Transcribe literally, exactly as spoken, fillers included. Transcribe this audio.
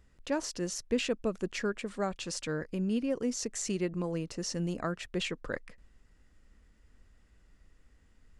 Justus, Bishop of the Church of Rochester, immediately succeeded Mellitus in the archbishopric.